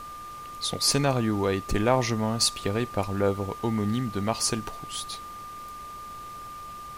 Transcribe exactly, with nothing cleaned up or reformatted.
Son scénario a été largement inspiré par l'œuvre homonyme de Marcel Proust.